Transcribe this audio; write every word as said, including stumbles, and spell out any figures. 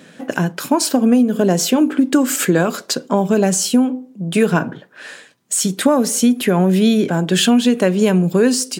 à transformer une relation plutôt flirt en relation durable. Si toi aussi tu as envie de changer ta vie amoureuse,